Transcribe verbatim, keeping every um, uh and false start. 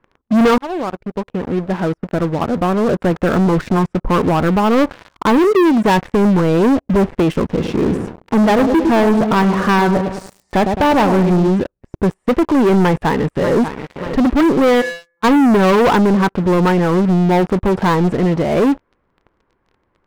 You know how a lot of people can't leave the house without a water bottle? It's like their emotional support water bottle. I am the exact same way with facial tissues. And that is because I have such bad allergies, specifically in my sinuses, to the point where I know I'm going to have to blow my nose multiple times in a day.